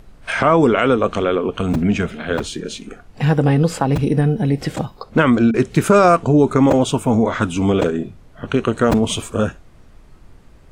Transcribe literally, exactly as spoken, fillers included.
حاول على الأقل على الأقل ندمجها في الحياة السياسية. هذا ما ينص عليه إذن الاتفاق. نعم، الاتفاق هو كما وصفه أحد زملائي، حقيقة كان وصف